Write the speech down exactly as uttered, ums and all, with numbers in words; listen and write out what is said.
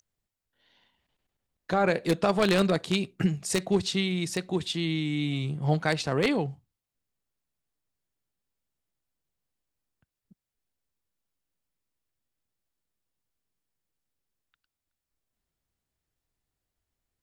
Cara, eu tava olhando aqui. Você curte, você curte Honkai Star Rail?